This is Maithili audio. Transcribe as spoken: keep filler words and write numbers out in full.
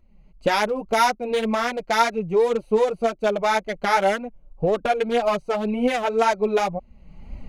चारूकात निर्माण काज जोर शोर सँ चलबाक कारण होटल में असहनीय हल्ला गुल्ला भ